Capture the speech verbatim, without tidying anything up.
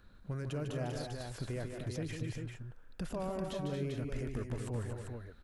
When the judge asked for the accusation, Defarge laid a paper before him.